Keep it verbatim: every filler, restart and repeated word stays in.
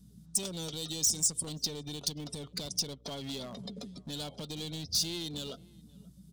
Tena radio senza frontiere direttamente dal carcere a Pavia, nella Padolini C, nella